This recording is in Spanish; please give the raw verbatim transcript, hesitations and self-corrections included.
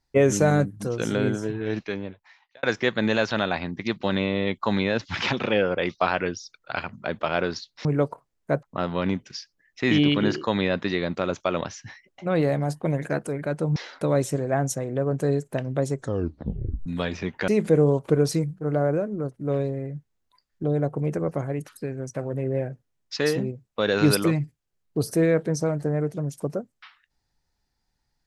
Mm, Exacto, solo sí, el, sí. el peñuelo. Claro, es que depende de la zona. La gente que pone comidas porque alrededor hay pájaros, ajá, hay pájaros Muy loco. Gato. más bonitos. Sí, si tú pones Y comida te llegan todas las palomas. no, y además con el gato, el gato va y se le lanza y luego entonces también va y se cae. Va y se ca- Sí, pero, pero sí, pero la verdad, lo, lo de, lo de la comida para pajaritos es hasta buena idea. Sí, Sí. podrías ¿Y hacerlo. usted? ¿Usted ha pensado en tener otra mascota?